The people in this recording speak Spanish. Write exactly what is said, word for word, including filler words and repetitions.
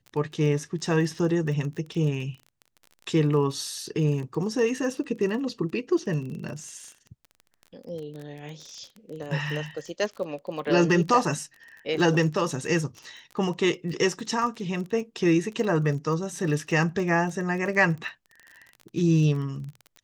porque he escuchado historias de gente que, que los, eh, ¿cómo se dice esto? Que tienen los pulpitos en las, Ay, las, las cositas como, como las redonditas. ventosas, las Eso. ventosas, eso. Como que he escuchado que gente que dice que las ventosas se les quedan pegadas en la garganta y,